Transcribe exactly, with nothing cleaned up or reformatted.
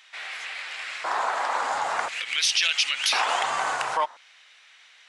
A misjudgment.